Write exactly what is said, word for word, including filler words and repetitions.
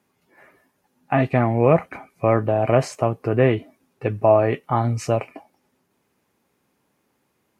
"I can work for the rest of today," the boy answered.